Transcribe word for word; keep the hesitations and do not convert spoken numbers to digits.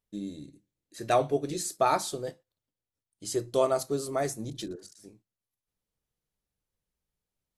E você dá um pouco de espaço, né? E você torna as coisas mais nítidas, assim.